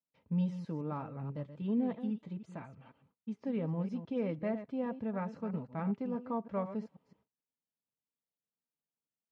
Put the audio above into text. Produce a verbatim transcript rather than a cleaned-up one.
Misula Lambertina i tri psalma. Istorija muzike je Bertija prevashodno pamtila kao profesor